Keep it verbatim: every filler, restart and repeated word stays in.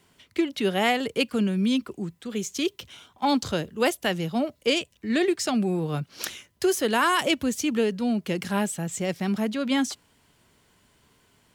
culturelle, économique ou touristique entre l'Ouest Aveyron et le Luxembourg. Tout cela est possible donc grâce à C F M Radio, bien sûr.